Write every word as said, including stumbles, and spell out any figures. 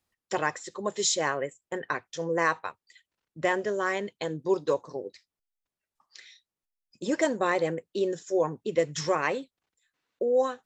Taraxicum officialis, and Actrum lapa, dandelion and burdock root. You can buy them in form either dry or